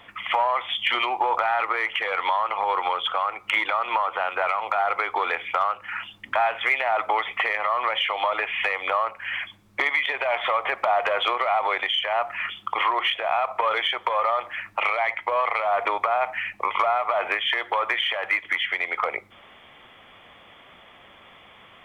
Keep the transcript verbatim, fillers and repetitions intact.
فارس، جنوب و غرب کرمان، هرمزگان، گیلان، مازندران، غرب گلستان، قزوین، البرز، تهران و شمال سمنان به ویژه در ساعات بعد از ظهر و اوایل شب رشد ابر، بارش باران، رگبار، رعد و برق و وزش باد شدید پیش بینی می‌کنیم.